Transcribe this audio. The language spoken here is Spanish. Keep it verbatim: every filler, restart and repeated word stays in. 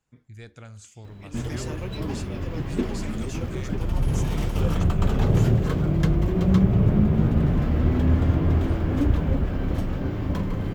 y de transformación. El desarrollo y diseño de baterías accesorios como